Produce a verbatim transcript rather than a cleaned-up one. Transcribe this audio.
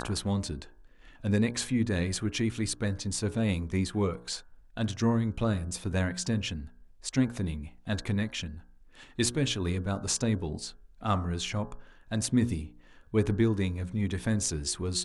was wanted, and the next few days were chiefly spent in surveying these works and drawing plans for their extension, strengthening and connection, especially about the stables, armourer's shop and smithy, where the building of new defences was